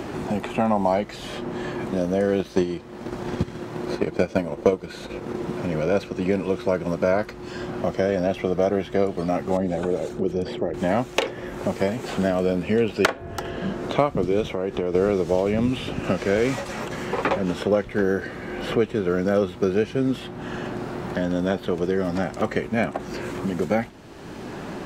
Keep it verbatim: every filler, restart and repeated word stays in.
external mics, and then there is the, see if that thing will focus. Anyway, that's what the unit looks like on the back. Okay, and that's where the batteries go. We're not going there with, with this right now. Okay, so now then here's the top of this right there. There are the volumes. Okay, and the selector switches are in those positions, and then that's over there on that. Okay, now let me go back